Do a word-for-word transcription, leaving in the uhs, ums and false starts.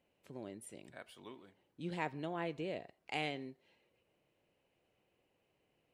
influencing. Absolutely. You have no idea. And